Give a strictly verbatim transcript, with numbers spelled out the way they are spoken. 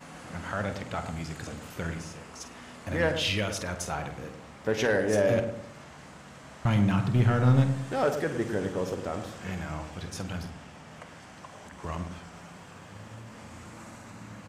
I'm hard on TikTok and music because I'm thirty-six, and yeah. I'm just outside of it. For sure, yeah. yeah. Trying not to be hard on it. No, it's good to be critical sometimes. I know, but it's sometimes grump.